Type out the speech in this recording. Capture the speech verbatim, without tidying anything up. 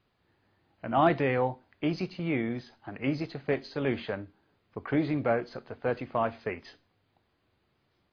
An ideal, easy to use and easy to fit solution for cruising boats up to thirty-five feet.